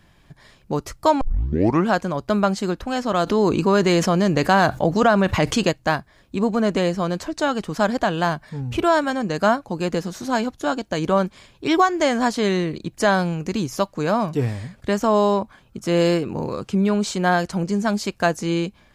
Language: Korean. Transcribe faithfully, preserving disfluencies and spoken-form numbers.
뭐 특검 뭐를 하든 어떤 방식을 통해서라도 이거에 대해서는 내가 억울함을 밝히겠다. 이 부분에 대해서는 철저하게 조사를 해달라. 음. 필요하면은 내가 거기에 대해서 수사에 협조하겠다. 이런 일관된 사실 입장들이 있었고요. 예. 그래서 이제 뭐 김용 씨나 정진상 씨까지